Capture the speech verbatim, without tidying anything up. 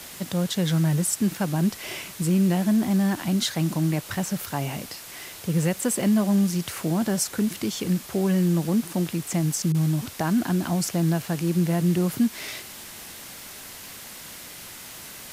Der Deutsche Journalistenverband sehen darin eine Einschränkung der Pressefreiheit. Die Gesetzesänderung sieht vor, dass künftig in Polen Rundfunklizenzen nur noch dann an Ausländer vergeben werden dürfen,